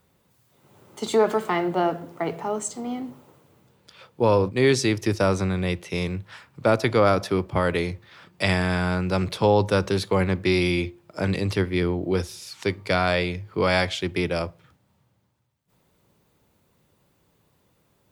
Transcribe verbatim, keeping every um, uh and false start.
Did you ever find the right Palestinian? Well, New Year's Eve two thousand eighteen, about to go out to a party, and I'm told that there's going to be an interview with the guy who I actually beat up.